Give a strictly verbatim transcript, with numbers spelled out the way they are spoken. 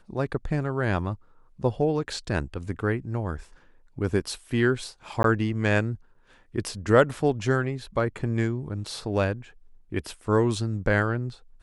like a panorama, the whole extent of the great North, with its fierce, hardy men, its dreadful journeys by canoe and sledge, its frozen barrens,